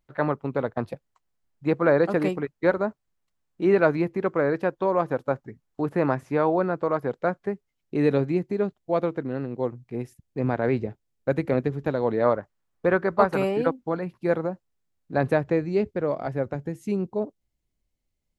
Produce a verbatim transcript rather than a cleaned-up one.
marcamos el punto de la cancha. diez por la derecha, diez Ok. por la izquierda. Y de los diez tiros por la derecha, todos los acertaste. Fuiste demasiado buena, todos los acertaste. Y de los diez tiros, cuatro terminaron en gol, que es de maravilla. Prácticamente fuiste la goleadora. Pero ¿qué Ok. pasa? Los tiros por la izquierda, lanzaste diez pero acertaste cinco